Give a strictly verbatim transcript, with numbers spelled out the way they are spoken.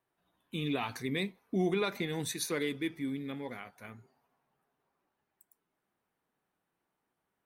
In lacrime, urla che non si sarebbe più innamorata.